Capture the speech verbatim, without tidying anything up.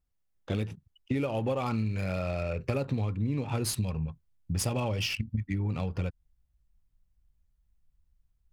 كانت التشكيله عباره عن ثلاث مهاجمين وحارس مرمى ب سبعة وعشرين مليون او ثلاثين.